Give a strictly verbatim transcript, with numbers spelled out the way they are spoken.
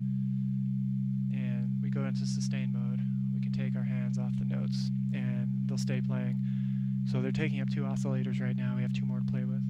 and we go into sustain mode, we can take our hands off the notes and they'll stay playing. So they're taking up two oscillators right now. We have two more to play with.